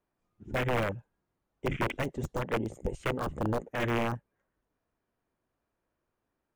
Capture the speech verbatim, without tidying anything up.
Very well. If you'd like to start an inspection of the lab area,